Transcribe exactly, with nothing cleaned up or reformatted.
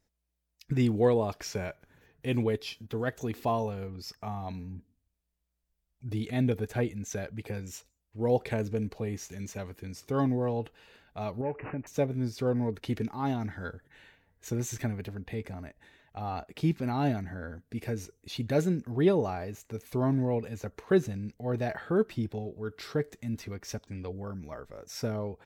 the Warlock set, in which directly follows um, the end of the Titan set, because Rolk has been placed in Savathun's throne world. Uh, Rolk is sent to Savathun's throne world to keep an eye on her. So this is kind of a different take on it. Uh, keep an eye on her because she doesn't realize the throne world is a prison, or that her people were tricked into accepting the worm larva. So